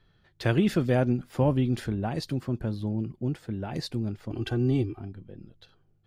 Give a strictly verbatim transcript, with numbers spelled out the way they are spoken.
Tarife werden vorwiegend für Leistungen von Personen und für Leistungen von Unternehmen angewendet.